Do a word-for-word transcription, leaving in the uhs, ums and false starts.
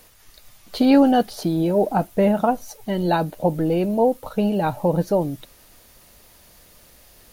Tiu nocio aperas en la problemo pri la horizonto.